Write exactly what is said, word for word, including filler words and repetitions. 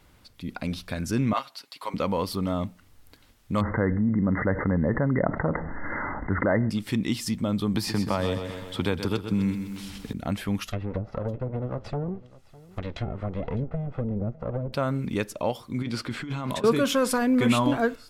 die eigentlich keinen Sinn macht. Die kommt aber aus so einer Nostalgie, die man vielleicht von den Eltern geerbt hat. Das Gleiche, die finde ich, sieht man so ein bisschen bei so der dritten, in Anführungsstrichen, Gastarbeitergeneration. Von den, von den Enkeln, von den Gastarbeitern jetzt auch irgendwie das Gefühler haben, türkischer sein genau, möchten als